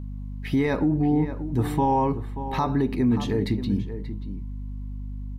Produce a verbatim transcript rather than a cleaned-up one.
Pierre Ubu, The Fall, Public Image Ltd.